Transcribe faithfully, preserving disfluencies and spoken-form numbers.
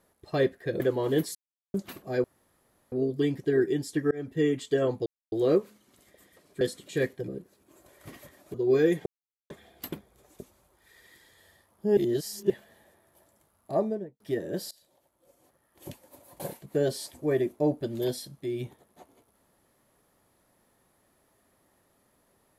Pipe Code. Them on Instagram. I will link their Instagram page down below for us to check them out. By the way, is I'm gonna guess that the best way to open this would be